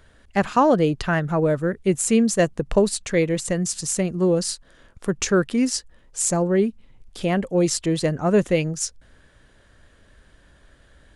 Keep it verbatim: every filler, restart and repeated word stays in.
At holiday time, however, it seems that the post trader sends to Saint Louis for turkeys, celery, canned oysters, and other things.